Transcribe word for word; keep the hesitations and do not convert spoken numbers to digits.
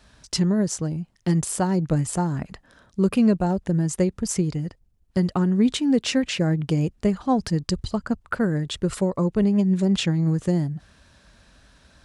timorously and side by side, looking about them as they proceeded, and on reaching the churchyard gate they halted to pluck up courage before opening and venturing within.